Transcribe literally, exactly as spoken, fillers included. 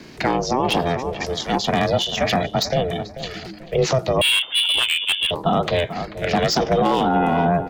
quinze ans, j'avais, je me souviens sur les réseaux sociaux, j'avais posté une, une photo. Donc, j'avais simplement euh,